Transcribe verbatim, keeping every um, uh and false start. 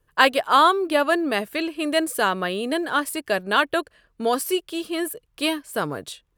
اَکہِ عام گٮ۪وَن محفِل ہٕنٛدٮ۪ن سامعیٖنَن آسہِ کرناٹک موسیقی ہٕنٛز کینٛہہ سمجھ۔